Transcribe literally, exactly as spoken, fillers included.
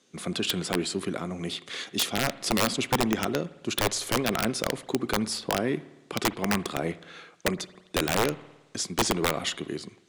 Von Tischtennis habe ich so viel Ahnung nicht. Ich fahre zum ersten Spiel in die Halle, du stellst Feng an eins auf, Kubik an zwei, Patrick Baumann drei. Und der Laie ist ein bisschen überrascht gewesen.